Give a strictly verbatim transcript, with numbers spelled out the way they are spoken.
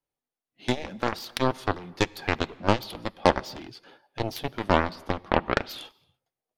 He thus skillfully dictated most of the policies and supervised their progress.